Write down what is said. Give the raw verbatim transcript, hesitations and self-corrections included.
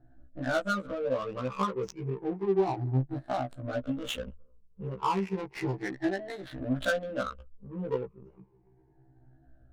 And as I was going along, my heart was even overwhelmed with the thoughts of my condition, and that I should have children and a nation which I knew not, ruled over them.